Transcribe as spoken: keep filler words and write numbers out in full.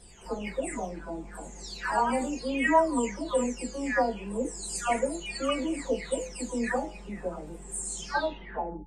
আমাদের ইন্ডিয়ার মধ্যে কোনো শিপিং চার্জ নেই, তবে সিওডির ক্ষেত্রে শিপিং চার্জ দিতে হবে।